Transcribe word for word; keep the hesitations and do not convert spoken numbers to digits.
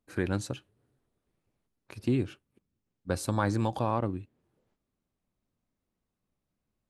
فريلانسر كتير، بس هم عايزين موقع عربي.